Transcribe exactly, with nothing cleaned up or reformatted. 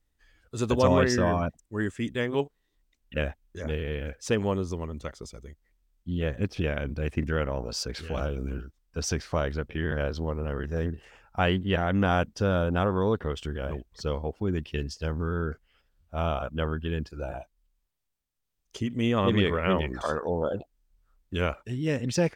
Is it the That's one where, your, where your feet dangle? Yeah. Yeah. Yeah, yeah, yeah. Same one as the one in Texas, I think. Yeah, it's yeah, and I think they're at all the Six Flags. Yeah. The Six Flags up here has one and everything. I yeah, I'm not uh, not a roller coaster guy, nope. So hopefully the kids never uh, never get into that. Keep me on maybe the a, ground. Maybe a carnival ride. Yeah, yeah, exactly.